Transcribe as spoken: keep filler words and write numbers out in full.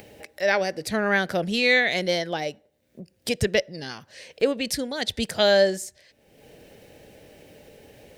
and I would have to turn around, come here, and then like get to bed. No, it would be too much because